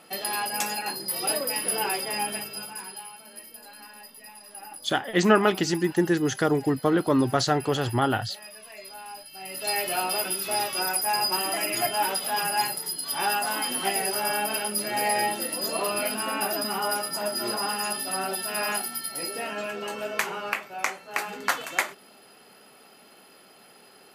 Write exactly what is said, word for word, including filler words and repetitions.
O sea, es normal que siempre intentes buscar un culpable cuando pasan cosas malas.